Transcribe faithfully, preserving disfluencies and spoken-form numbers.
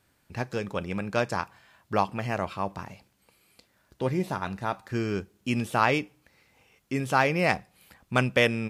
ถ้าเกินกว่านี้มันก็จะบล็อกไม่ให้เราเข้าไปตัวที่สามครับคือ Insight Insight เนี่ยมันเป็น